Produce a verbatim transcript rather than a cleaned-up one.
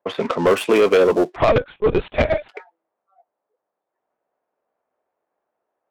for some commercially available products for this task.